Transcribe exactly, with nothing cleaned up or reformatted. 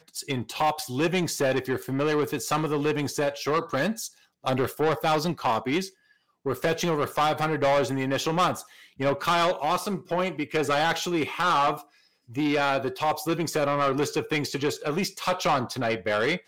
in Topps Living Set, if you're familiar with it, some of the Living Set short prints under four thousand copies were fetching over five hundred dollars in the initial months. You know, Kyle, awesome point, because I actually have the uh, the Topps Living Set on our list of things to just at least touch on tonight, Barry.